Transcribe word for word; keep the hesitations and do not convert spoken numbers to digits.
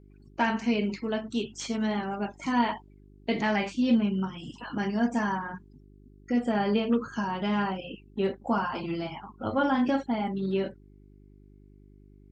ตามเทรนด์ธุรกิจใช่ไหมว่าแบบถ้าเป็นอะไรที่ใหม่ๆอะมันก็จะก็จะเรียกลูกค้าได้เยอะกว่าอยู่แล้วแล้วก็ร้านกาแฟมีเยอะ